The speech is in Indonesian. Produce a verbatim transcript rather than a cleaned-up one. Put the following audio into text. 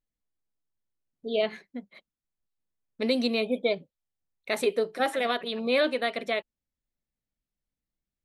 Iya, mending gini aja deh. Kasih tugas lewat email, kita kerjakan.